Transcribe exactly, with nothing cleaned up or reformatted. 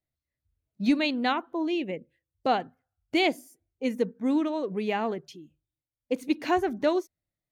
You may not believe it, but this is the brutal reality. It's because of those